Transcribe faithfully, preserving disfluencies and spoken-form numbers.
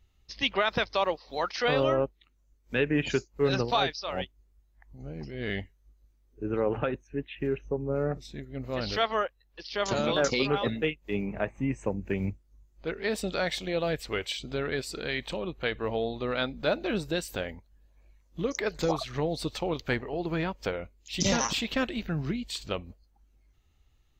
It's the Grand Theft Auto four trailer? Uh, maybe you should turn the light five, sorry. On. Maybe. Is there a light switch here somewhere? Let's see if we can find it's it. Trevor, it's Trevor uh, painting. I see something. There isn't actually a light switch. There is a toilet paper holder, and then there's this thing. Look at those rolls of toilet paper all the way up there. She yeah. can't. She can't even reach them.